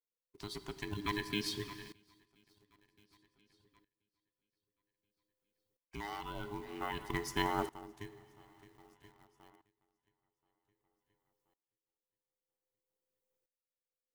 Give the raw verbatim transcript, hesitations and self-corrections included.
Entonces pues tiene el beneficio. Claro, alguna diferencia bastante.